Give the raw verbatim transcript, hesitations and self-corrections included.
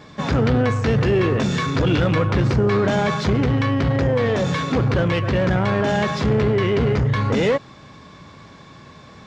கூசுது முல்ல மொட்டு சூடாச்சு முத்தமிட்ட நாளாச்சு